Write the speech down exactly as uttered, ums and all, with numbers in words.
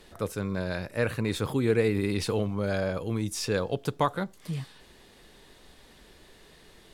Dat een uh, ergernis een goede reden is om, uh, om iets uh, op te pakken. Ja.